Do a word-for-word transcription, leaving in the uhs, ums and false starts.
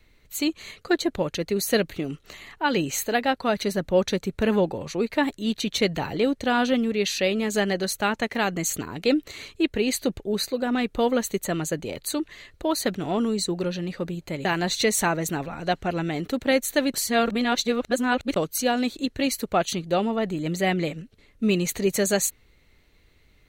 koji će početi u srpnju, ali istraga koja će započeti prvog ožujka ići će dalje u traženju rješenja za nedostatak radne snage i pristup uslugama i povlasticama za djecu, posebno onu iz ugroženih obitelji. Danas će savezna vlada parlamentu predstaviti socijalnih i pristupačnih domova diljem zemlje. Ministrica za